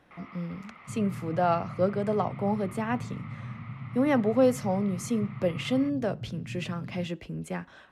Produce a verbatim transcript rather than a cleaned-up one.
嗯，幸福的、合格的老公和家庭，永远不会从女性本身的品质上开始评价，